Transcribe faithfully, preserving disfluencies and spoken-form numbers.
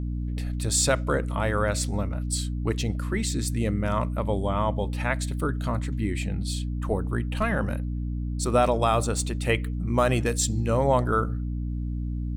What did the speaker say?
to separate I R S limits, which increases the amount of allowable tax-deferred contributions toward retirement. So that allows us to take money that's no longer